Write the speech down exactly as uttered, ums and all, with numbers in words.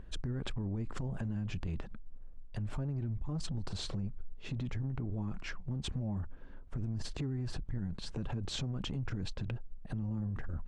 spirits were wakeful and agitated, and finding it impossible to sleep, she determined to watch once more for the mysterious appearance that had so much interested and alarmed her.